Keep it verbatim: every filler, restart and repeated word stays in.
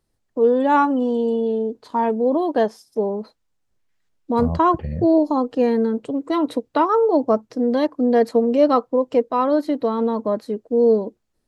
분량이 잘 모르겠어. 아, 그래? 많다고 하기에는 좀 그냥 적당한 것 같은데? 근데 전개가 그렇게 빠르지도 않아가지고.